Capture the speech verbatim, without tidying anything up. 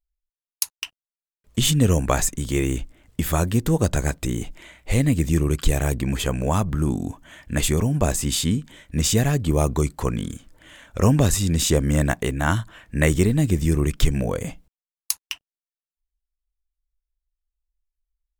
Ici nĩ rombas igĩrĩ ibangĩtwo gatagatĩ hena gĩthiũrũrĩ kĩa rangi mũcamu wa blue, nacio rombas ici nĩ cia rangi wa ngoikoni. Rombas ici nĩ cia mĩena ĩna na igĩrĩ na gĩthiũrũrĩ kĩmwe.